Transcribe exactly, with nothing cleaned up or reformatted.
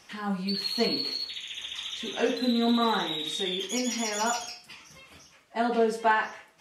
how you think, to open your mind. So you inhale up, elbows back,